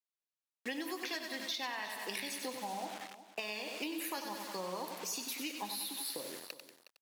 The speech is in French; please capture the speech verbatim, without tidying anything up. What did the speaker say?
Le nouveau club de jazz et restaurant est, une fois encore, situé en sous-sol.